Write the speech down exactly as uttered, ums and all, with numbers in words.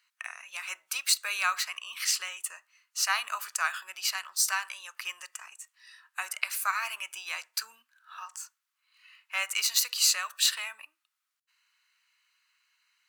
uh, ja, het diepst bij jou zijn ingesleten, zijn overtuigingen die zijn ontstaan in jouw kindertijd. Uit ervaringen die jij toen had. Het is een stukje zelfbescherming.